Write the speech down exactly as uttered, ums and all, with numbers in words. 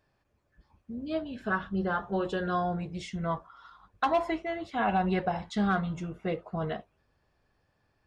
نمیفهمیدم اوج ناامیدیشونو، اما فکر نمیکردم یه بچه همینجور فکر کنه.